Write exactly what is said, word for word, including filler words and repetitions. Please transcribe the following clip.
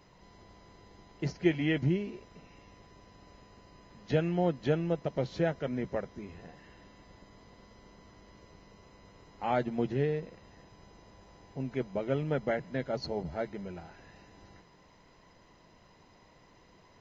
इसके लिए भी जन्मों जन्म तपस्या करनी पड़ती है। आज मुझे उनके बगल में बैठने का सौभाग्य मिला है।